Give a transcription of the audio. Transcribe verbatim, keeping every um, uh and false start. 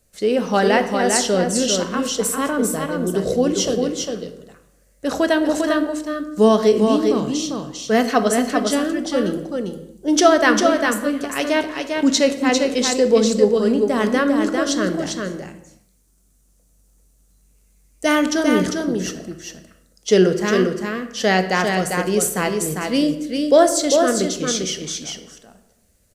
یه حالت از شادی و شعف به سرم زده بود و خل شده بودم. به خودم گفتم گفتم واقعی باش. باید حواست رو جمع کنی. اینجا آدم هستن که اگر کوچکترین اشتباهی بکنی در دم می‌کشندت. در جا میخوب شدم. جلوتر شاید در فاصله صد متری باز چشمم به کشیش افتاد.